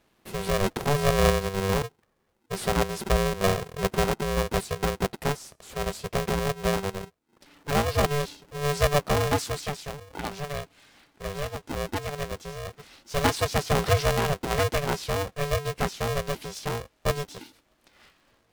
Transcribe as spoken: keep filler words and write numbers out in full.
Vous aurez trois heures minimum. Il sera disponible le plus rapidement possible en podcast sur le site internet de la radio. Alors aujourd'hui, nous évoquons l'association, alors je vais le lire pour ne pas dire de bêtises, c'est l'association régionale pour l'intégration et l'éducation des déficients auditifs.